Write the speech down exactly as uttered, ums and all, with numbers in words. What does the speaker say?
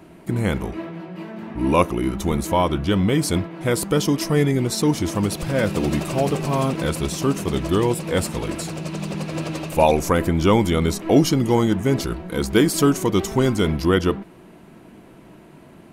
can handle. Luckily, the twins' father, Jim Mason, has special training and associates from his past that will be called upon as the search for the girls escalates. Follow Frank and Jonesy on this ocean-going adventure as they search for the twins and dredge up